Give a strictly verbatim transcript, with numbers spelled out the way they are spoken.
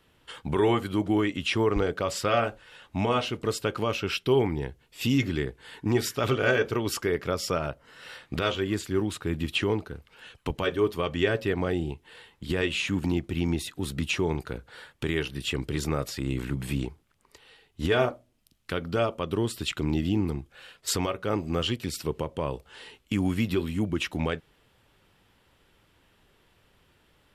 Бровь дугой и черная коса, Маши, простокваши, что мне? Фигли, не вставляет русская краса. Даже если русская девчонка попадет в объятия мои, я ищу в ней примесь узбечонка, прежде чем признаться ей в любви. Я, когда подросточком невинным в Самарканд на жительство попал и увидел юбочку мать,